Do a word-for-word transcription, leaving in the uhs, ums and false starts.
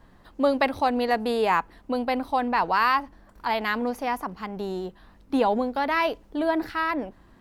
มึงเป็นคนมีระเบียบมึงเป็นคนแบบว่าอะไรนะมนุษยสัมพันธ์ดีเดี๋ยวมึงก็ได้เลื่อนขั้น